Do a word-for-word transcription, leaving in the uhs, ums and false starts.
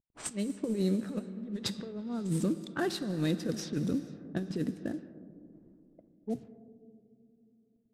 Ne yapayım falan gibi çabalamazdım. Aşı olmaya çalışırdım öncelikle.